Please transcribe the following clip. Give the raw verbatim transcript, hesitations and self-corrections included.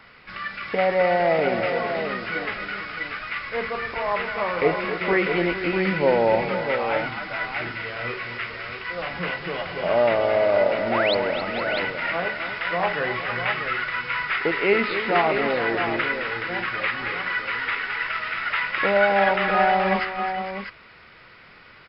It's freaking evil. Uh, no. Strawberry. It is strawberry. Oh, no.